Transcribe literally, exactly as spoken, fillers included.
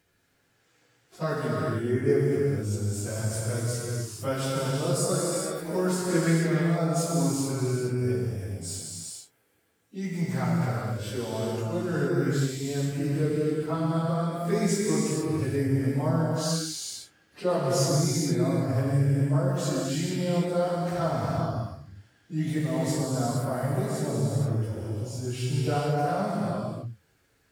Talking creative business aspects of professional wrestling, and of course giving them unsolicited opinions. You can contact the show on Twitter at H T M P W, comment on Facebook at Hitting the Marks, drop us an email at hitting the marks at gmail dot com. You can also now find us on the position dot com.